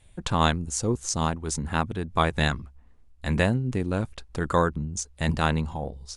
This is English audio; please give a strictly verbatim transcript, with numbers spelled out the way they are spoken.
For a time the south side was inhabited by them, and then they left their gardens and dining halls.